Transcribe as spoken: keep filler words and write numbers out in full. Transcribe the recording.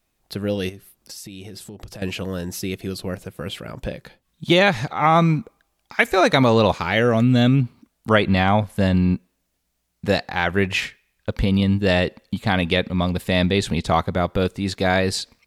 to really see his full potential and see if he was worth a first round pick. Yeah, um, I feel like I'm a little higher on them right now than the average opinion that you kind of get among the fan base when you talk about both these guys.